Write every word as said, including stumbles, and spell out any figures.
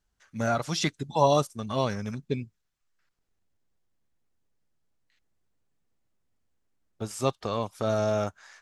ما يعرفوش يكتبوها اصلا، اه يعني ممكن. بالظبط اه. ف